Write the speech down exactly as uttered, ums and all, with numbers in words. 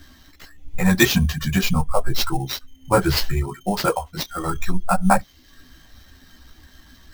In addition to traditional public schools, Wethersfield also offers parochial and mag